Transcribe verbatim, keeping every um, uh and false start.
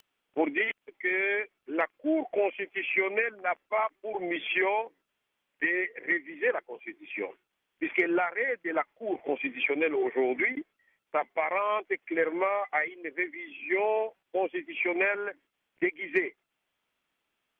pour dire que la Cour constitutionnelle n'a pas pour mission de réviser la Constitution, puisque l'arrêt de la Cour constitutionnelle aujourd'hui s'apparente clairement à une révision constitutionnelle déguisée.